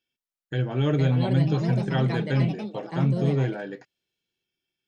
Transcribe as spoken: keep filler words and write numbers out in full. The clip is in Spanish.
El valor del momento central depende, por tanto, de la elección.